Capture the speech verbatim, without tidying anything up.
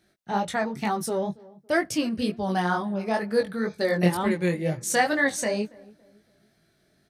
uh, tribal council. thirteen people now. We got a good group there now. That's pretty big, yeah. Seven are safe.